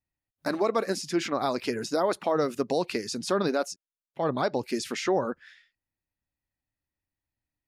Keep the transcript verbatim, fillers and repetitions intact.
And what about institutional allocators? That was part of the bull case. And certainly that's part of my bull case for sure.